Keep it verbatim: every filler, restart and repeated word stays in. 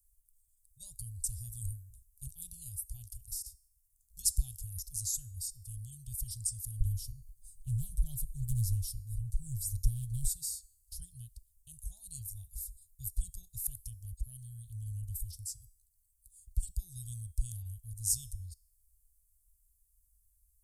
Welcome to Have You Heard, an I D F podcast. This podcast is a service of the Immune Deficiency Foundation, a nonprofit organization that improves the diagnosis, treatment, and quality of life of people affected by primary immunodeficiency. People living with P I are the zebras